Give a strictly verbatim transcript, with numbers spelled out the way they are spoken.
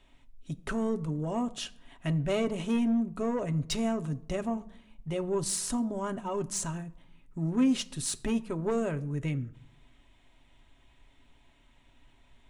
He called the watch and bade him go and tell the devil there was someone outside who wished to speak a word with him.